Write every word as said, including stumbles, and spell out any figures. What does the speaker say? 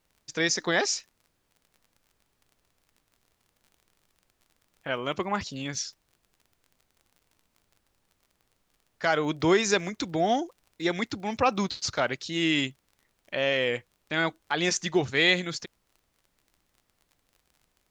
três você conhece? Relâmpago Marquinhos. Cara, o dois é muito bom e é muito bom pra adultos, cara, que é, tem uma aliança de governos, tem